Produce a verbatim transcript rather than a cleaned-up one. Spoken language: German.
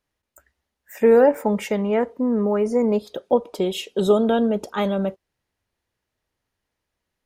Früher funktionierten Mäuse nicht optisch, sondern mit einer